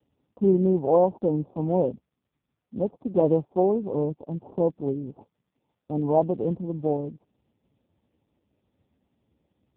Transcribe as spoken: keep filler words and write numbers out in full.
to remove all stains from wood. Mix together fuller's earth and soap leaves, and rub it into the boards.